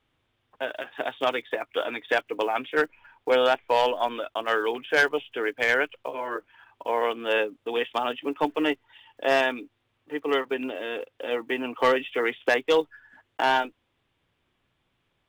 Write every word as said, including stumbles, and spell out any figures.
uh, that's not accept an acceptable answer. Whether that fall on the on our road service to repair it, or or on the, the waste management company, um, people are being uh, are being encouraged to recycle, and